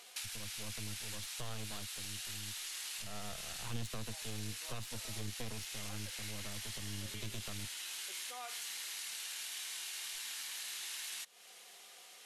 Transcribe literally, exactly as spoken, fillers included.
ovat vuosina tulossa vaikka niin Äh, hänestä otettiin kasvokuvien perusteella, hänestä luodaan tämmöinen digitaalinen.